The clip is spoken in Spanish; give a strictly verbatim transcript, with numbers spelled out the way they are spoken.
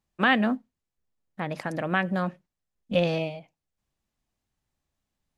Mano, Alejandro Magno. eh,